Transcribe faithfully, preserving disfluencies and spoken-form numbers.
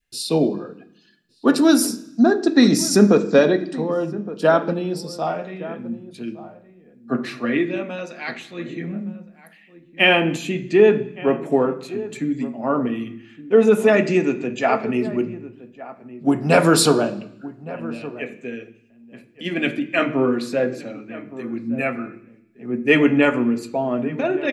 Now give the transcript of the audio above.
sword, which was meant to be sympathetic toward Japanese society and to portray them as actually human. And she did report to, to the army. There was this idea that the Japanese would would never surrender. Would never surrender. If the if, even if the emperor said so, they, they would never they would they would never respond. And Benedict